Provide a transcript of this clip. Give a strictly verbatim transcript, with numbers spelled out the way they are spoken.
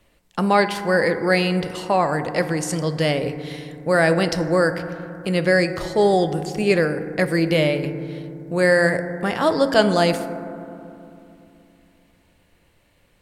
A March where it rained hard every single day, where I went to work in a very cold theater every day, where my outlook on life